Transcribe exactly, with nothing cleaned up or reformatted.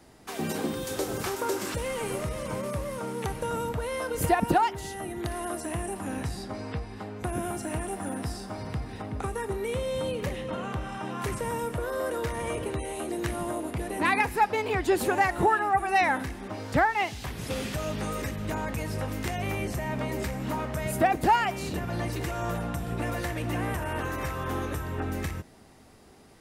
Step touch. Now I got something in here just for that corner over there. Turn it. Step touch.